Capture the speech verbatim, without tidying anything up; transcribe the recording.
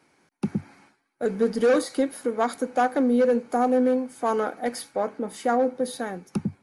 It bedriuwskip ferwachte takom jier in tanimming fan 'e eksport mei fjouwer persint.